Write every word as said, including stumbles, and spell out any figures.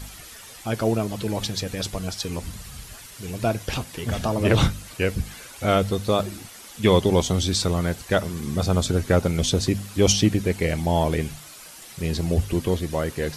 aika unelmatuloksen sieltä Espanjasta silloin. Milloin tää nyt pelattiinkaan talvella. Jep. Jep. Ää, tota, joo, tulos on siis sellainen, että mä sanoisin, että käytännössä sit, jos City tekee maalin, niin se muuttuu tosi vaikeaksi